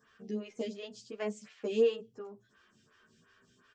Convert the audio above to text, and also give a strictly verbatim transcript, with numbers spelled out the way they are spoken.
do e se a gente tivesse feito.